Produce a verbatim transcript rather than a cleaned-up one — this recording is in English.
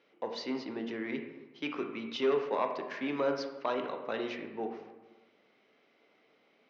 obscene imagery, he could be jailed for up to three months, fined or punished with both.